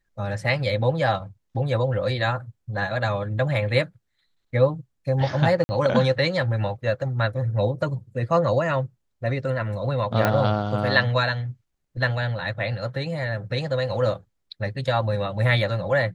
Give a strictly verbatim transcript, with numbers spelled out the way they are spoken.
Rồi là sáng dậy bốn giờ, bốn giờ bốn rưỡi gì đó là bắt đầu đóng hàng tiếp. Kiểu cái ông thấy tôi ngủ được bao nhiêu tiếng nha, mười một giờ tôi, mà tôi ngủ tôi bị khó ngủ ấy không, tại vì tôi nằm ngủ mười một giờ đúng không, tôi phải Ờ, lăn qua lăn lăn qua lăn lại khoảng nửa tiếng hay là một tiếng tôi mới ngủ được, lại cứ cho mười một mười hai giờ tôi ngủ đây,